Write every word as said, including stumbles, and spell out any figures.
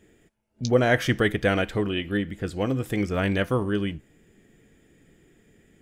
when I actually break it down, I totally agree, because one of the things that I never really